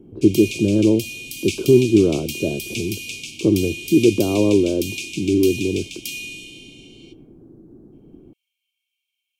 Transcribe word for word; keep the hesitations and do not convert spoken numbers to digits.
to dismantle the Kunjurad faction from the Shibadala-led new administration.